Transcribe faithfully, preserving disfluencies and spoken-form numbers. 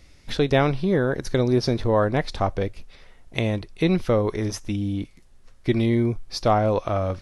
Actually, down here, it's going to lead us into our next topic, and info is the G N U style of